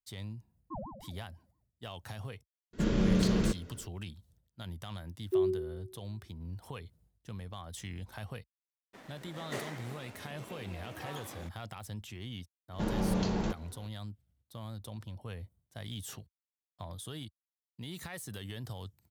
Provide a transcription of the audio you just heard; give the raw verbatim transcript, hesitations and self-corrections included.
先提案要开会，手机不处理，那你当然地方的中评会就没办法去开会。那地方的中评会开会，你还要开得成，还要达成决议，然后再送党中央中央的中评会再议处。哦，所以你一开始的源头